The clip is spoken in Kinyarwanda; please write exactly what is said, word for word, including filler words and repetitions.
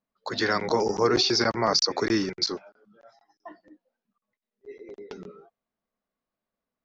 kugira ngo uhore ushyize amaso kuri iyi nzu